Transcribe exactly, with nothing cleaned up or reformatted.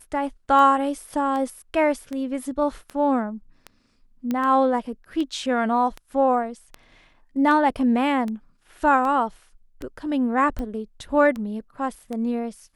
I thought I saw a scarcely visible form, now like a creature on all fours, now like a man, far off, but coming rapidly toward me across the nearest